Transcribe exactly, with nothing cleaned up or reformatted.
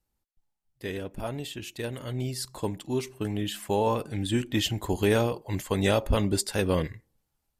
Der Japanische Sternanis kommt ursprünglich vor im südlichen Korea und von Japan bis Taiwan.